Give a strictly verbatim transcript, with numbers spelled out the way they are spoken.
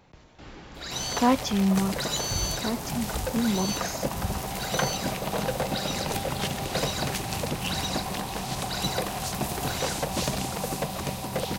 Катя и Макс. Катя и Макс.